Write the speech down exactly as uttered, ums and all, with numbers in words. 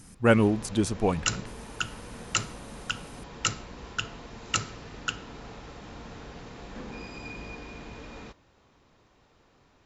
Reynolds' disappointment.